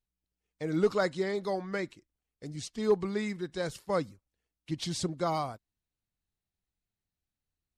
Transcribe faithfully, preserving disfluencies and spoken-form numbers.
and it look like you ain't going to make it, and you still believe that that's for you, get you some God.